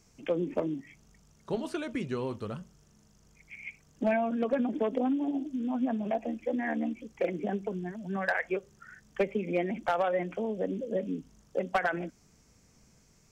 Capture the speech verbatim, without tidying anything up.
Entonces, ¿cómo se le pilló, doctora? Bueno, lo que nosotros no, nos llamó la atención era la insistencia en poner un horario que si bien estaba dentro del, del, del parámetro